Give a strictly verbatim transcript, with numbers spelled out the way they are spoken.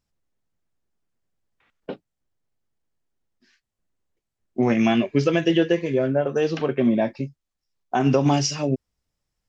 Uy, mano, justamente yo te quería hablar de eso porque mira que ando más aburrido